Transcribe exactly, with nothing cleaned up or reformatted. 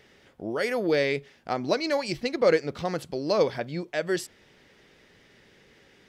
right away. Um, let me know what you think about it in the comments below. Have you ever